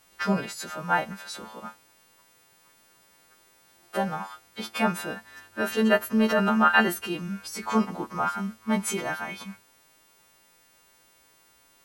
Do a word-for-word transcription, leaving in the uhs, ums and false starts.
tunlichst zu vermeiden versuche. Dennoch, ich kämpfe, will auf den letzten Metern nochmal alles geben, Sekunden gut machen, mein Ziel erreichen.